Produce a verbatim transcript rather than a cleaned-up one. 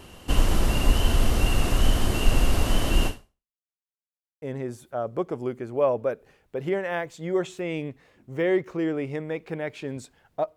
in his uh, book of Luke as well. But, but here in Acts, you are seeing very clearly him make connections uh,